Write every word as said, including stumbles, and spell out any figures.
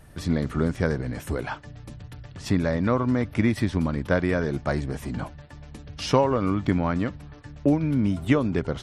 sin la influencia de Venezuela, sin la enorme crisis humanitaria del país vecino. Solo en el último año, un millón de personas